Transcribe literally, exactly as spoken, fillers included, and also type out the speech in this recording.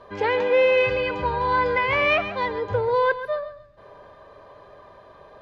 真理里抹泪很独自。